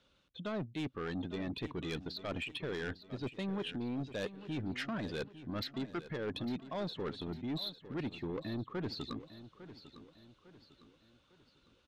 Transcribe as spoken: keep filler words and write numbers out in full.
To dive deeper into the antiquity of the Scottish Terrier is a thing which means that he who tries it must be prepared to meet all sorts of abuse, ridicule, and criticism.